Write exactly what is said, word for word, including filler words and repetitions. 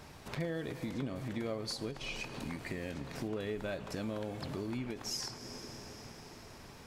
Paired, if you you know if you do have a Switch, you can play that demo. I believe it's